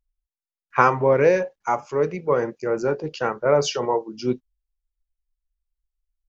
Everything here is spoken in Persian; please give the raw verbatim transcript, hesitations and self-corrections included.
همواره افرادی با امتیازات کمتر از شما وجود